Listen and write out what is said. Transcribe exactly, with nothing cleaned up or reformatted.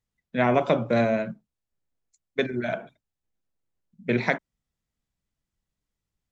لها علاقة ب... بال... بالحاجة.